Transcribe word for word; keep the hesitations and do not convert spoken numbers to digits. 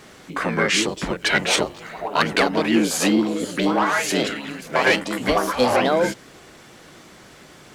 Commercial potential on W Z B C ninety-one. This is no